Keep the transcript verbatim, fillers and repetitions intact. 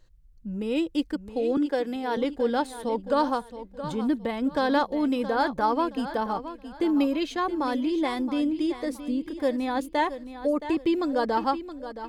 में इक फोन करने आह्‌ले कोला सोह्ग्गा हा जिन बैंक आह्‌ला होने दा दाह्वा कीता हा ते मेरे शा माली लैन देन दी तसदीक करने आस्तै ओ टी पी मंगा दा हा।